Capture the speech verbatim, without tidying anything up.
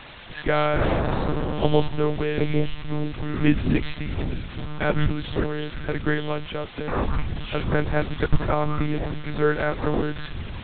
Guys, almost no way to move through mid sixties. Absolutely glorious. Had a great lunch out there. Had a fantastic cup of coffee and dessert afterwards.